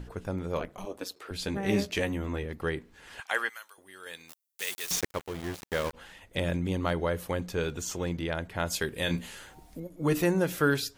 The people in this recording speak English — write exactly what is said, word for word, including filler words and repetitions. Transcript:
with them. They're like, oh, this person right. is genuinely a great. I remember we were in Vegas a couple of years ago, and me and my wife went to the Celine Dion concert, and within the first